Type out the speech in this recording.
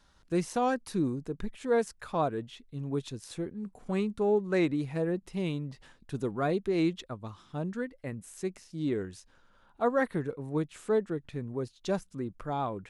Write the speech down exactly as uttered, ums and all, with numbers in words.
They saw, too, the picturesque cottage in which a certain quaint old lady had attained to the ripe age of a hundred and six years, a record of which Fredericton was justly proud.